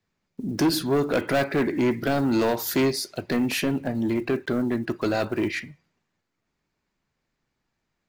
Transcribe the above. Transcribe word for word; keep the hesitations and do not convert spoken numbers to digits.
This work attracted Abram Iofe's attention and later turned into collaboration.